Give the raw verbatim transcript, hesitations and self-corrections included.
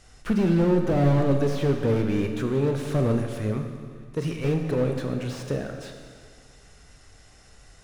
Pretty low down on this your baby to ring and fun on him that he ain't going to understand.